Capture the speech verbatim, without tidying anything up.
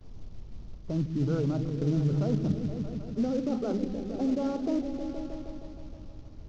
Thank you very much for the invitation. No problem. And uh, thanks.